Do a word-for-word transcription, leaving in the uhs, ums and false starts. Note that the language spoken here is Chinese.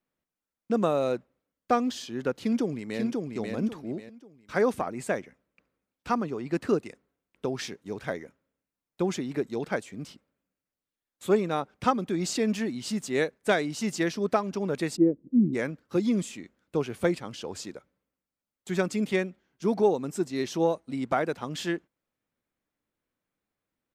那么当时的听众里面有门徒，还有法利赛人，他们有一个特点，都是犹太人，都是一个犹太群体。所以呢，他们对于先知以西结在以西结书当中的这些预言和应许都是非常熟悉的。就像今天，如果我们自己说李白的唐诗，